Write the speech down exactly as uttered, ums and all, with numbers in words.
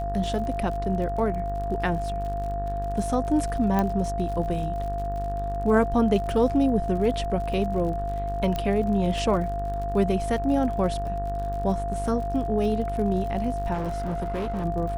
Then showed the captain their order, who answered, "The Sultan's command must be obeyed." Whereupon they clothed me with the rich brocade robe, and carried me ashore, where they set me on horseback, whilst the Sultan waited for me at his palace with a great number of